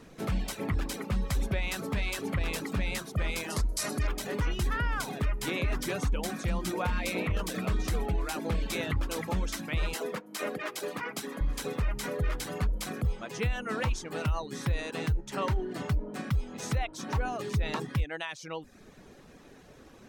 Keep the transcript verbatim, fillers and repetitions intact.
Spam, spam, spam, spam, spam. Yeah, just don't tell me who I am, and I'm sure I won't get no more spam. My generation, when all is said and told, is sex, drugs, and international.